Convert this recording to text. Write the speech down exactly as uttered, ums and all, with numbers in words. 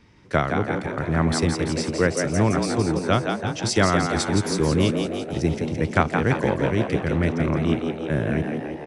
Carlo, perché parliamo sempre di sicurezza non assoluta, ci siano anche soluzioni, ad esempio di backup e recovery, che permettono di eh,